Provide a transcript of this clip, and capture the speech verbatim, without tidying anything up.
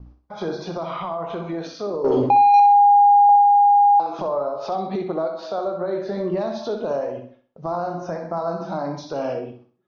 captures to the heart of your soul. And for some people out celebrating yesterday, Saint Valentine's Day.